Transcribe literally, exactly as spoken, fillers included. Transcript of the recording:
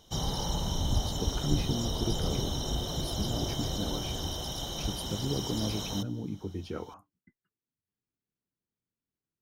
Spotkali się na korytarzu. Krystyna uśmiechnęła się. Przedstawiła go narzeczonemu i powiedziała: